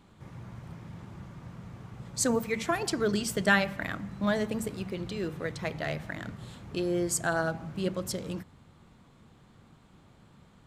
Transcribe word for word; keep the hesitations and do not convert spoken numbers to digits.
So if you're trying to release the diaphragm, one of the things that you can do for a tight diaphragm is uh, be able to increase